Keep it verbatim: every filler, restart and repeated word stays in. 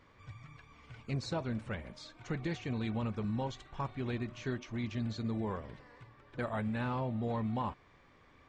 In southern France, traditionally one of the most populated church regions in the world, there are now more mosques